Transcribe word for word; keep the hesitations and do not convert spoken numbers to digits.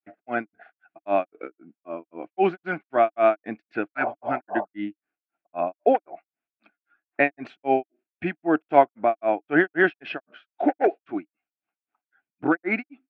When uh, uh, uh, frozen and fried into five hundred degree uh, oil. And so people were talking about, so here, here's the Sharp's quote tweet. Brady